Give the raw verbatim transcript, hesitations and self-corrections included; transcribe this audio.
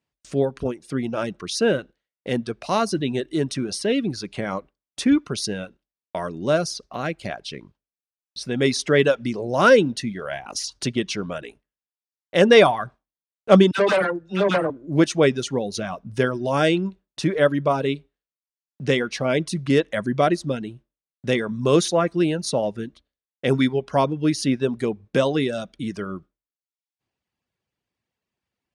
four point three nine percent, and depositing it into a savings account, two percent, are less eye-catching. So they may straight up be lying to your ass to get your money. And they are. I mean, no matter, no matter which way this rolls out, they're lying to everybody. They are trying to get everybody's money. They are most likely insolvent, and we will probably see them go belly up either